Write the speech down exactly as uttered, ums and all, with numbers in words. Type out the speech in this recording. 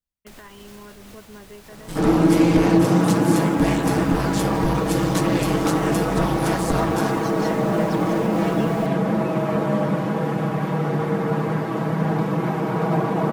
time और बहुत मज़े का